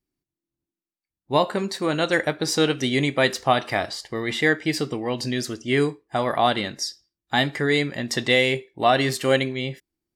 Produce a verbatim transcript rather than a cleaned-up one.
Welcome to another episode of the Unibytes podcast, where we share a piece of the world's news with you, our audience. I'm Kareem, and today, Lottie is joining me.